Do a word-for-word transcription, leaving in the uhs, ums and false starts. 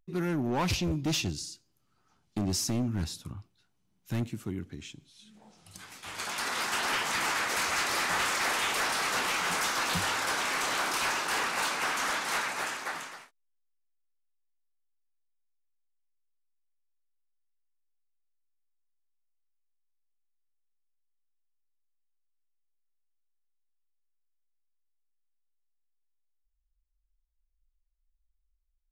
laborer washing dishes in the same restaurant. Thank you for your patience.